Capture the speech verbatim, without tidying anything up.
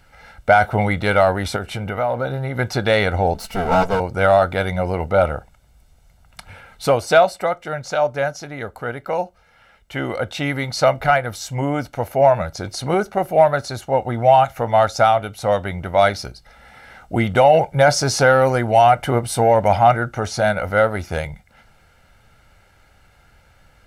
back when we did our research and development, and even today it holds true, although they are getting a little better. So cell structure and cell density are critical to achieving some kind of smooth performance. And smooth performance is what we want from our sound absorbing devices. We don't necessarily want to absorb one hundred percent of everything.